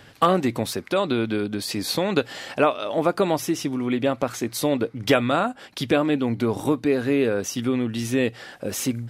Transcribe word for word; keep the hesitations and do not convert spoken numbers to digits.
un des concepteurs de, de, de ces sondes. Alors, on va commencer, si vous le voulez bien, par cette sonde Gamma, qui permet donc de repérer, euh, Silvio nous le disait, euh, ces